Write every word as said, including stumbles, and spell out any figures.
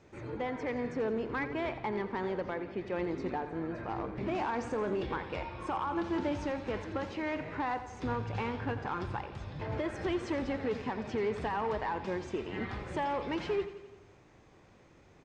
then turned into a meat market, and then finally the barbecue joined in two thousand twelve. They are still a meat market, so all the food they serve gets butchered, prepped, smoked, and cooked on site. This place serves your food cafeteria style with outdoor seating, so make sure you